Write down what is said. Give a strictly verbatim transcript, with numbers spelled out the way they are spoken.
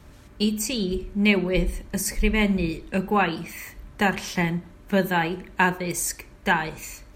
I ti newydd ysgrifennu y gwaith darllen Fyddai Addysg Daeth.